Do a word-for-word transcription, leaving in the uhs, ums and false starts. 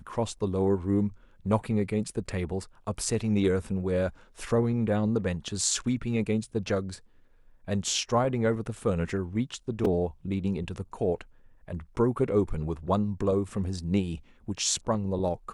across the lower room, knocking against the tables, upsetting the earthenware, throwing down the benches, sweeping against the jugs, and striding over the furniture, reached the door leading into the court, and broke it open with one blow from his knee, which sprung the lock.